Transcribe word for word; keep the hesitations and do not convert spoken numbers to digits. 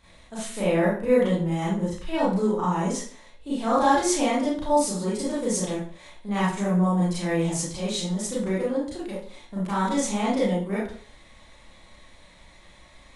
A fair, bearded man with pale blue eyes, he held out his hand impulsively to the visitor, and after a momentary hesitation, Mister Briggerland took it and found his hand in a grip